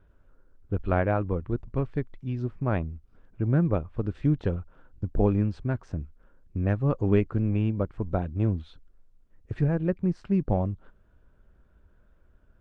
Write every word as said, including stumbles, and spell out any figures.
replied Albert with perfect ease of mind. "Remember for the future Napoleon's maxim, 'Never awaken me but for bad news.' If you had let me sleep on